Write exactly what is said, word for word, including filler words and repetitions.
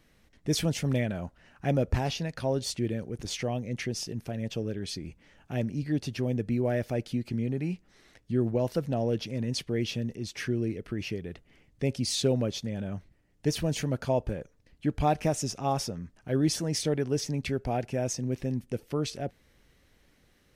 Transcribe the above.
This one's from Nano. I'm a passionate college student with a strong interest in financial literacy. I am eager to join the B Y F I Q community. Your wealth of knowledge and inspiration is truly appreciated. Thank you so much, Nano. This one's from a call pit. Your podcast is awesome. I recently started listening to your podcast, and within the first episode,